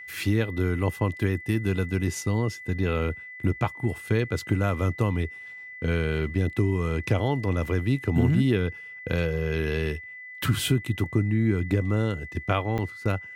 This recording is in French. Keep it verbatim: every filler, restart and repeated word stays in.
fier de l'enfant que tu as été, de l'adolescent, c'est-à-dire euh, le parcours fait, parce que là, vingt ans, mais euh, bientôt euh, quarante dans la vraie vie, comme on mm-hmm. dit, euh, euh, tous ceux qui t'ont connu, euh, gamin, tes parents, tout ça,